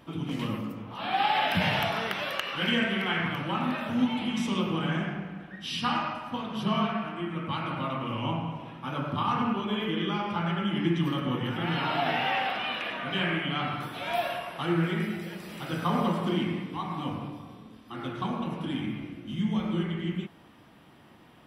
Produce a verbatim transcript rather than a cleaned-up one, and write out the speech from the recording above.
துணி வரும். ரெடியா இருக்கீங்களா? இப்போ ஒன் டூ த்ரீ சொல்ல போறேன். ஷாட் ஃபார் ஜாய் அப்படின்ற பாட்டை பாட போறோம். அதை பாடும்போது எல்லா தடைகளையும் இடிச்சு விட போறோம். ரெடியா இருக்கீங்களா? Are you ready? At the count of three, not now. At the count of three, you are going to give me